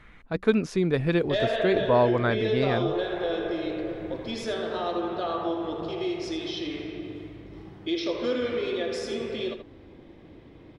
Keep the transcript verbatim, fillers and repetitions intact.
I couldn't seem to hit it with a straight ball when I began.